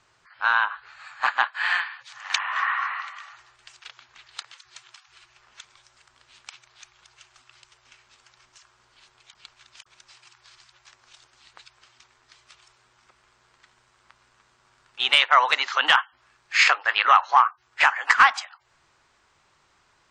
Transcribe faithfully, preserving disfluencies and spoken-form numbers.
Ah.你那份我给你存着，省得你乱花，让人看见了。